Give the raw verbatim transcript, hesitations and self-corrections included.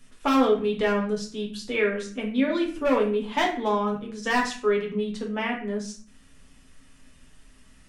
followed me down the steep stairs, and nearly throwing me headlong exasperated me to madness.